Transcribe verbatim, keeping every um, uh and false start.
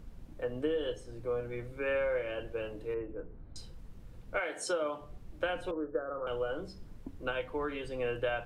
And this is going to be very advantageous. All right, so that's what we've got on my lens. Nikkor using an adaptive